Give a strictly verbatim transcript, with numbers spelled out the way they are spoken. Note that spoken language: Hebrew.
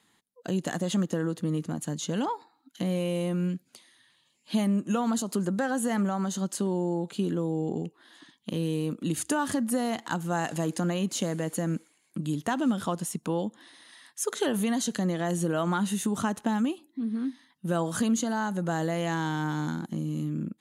הייתה שם התעללות מינית מהצד שלו, הן לא ממש רצו לדבר על זה, הם לא ממש רצו כאילו לפתוח את זה, והעיתונאית שבעצם גילתה במרכאות הסיפור, סוג של הבינה שכנראה זה לא משהו שהוא חד פעמי, והאורחים שלה ובעלי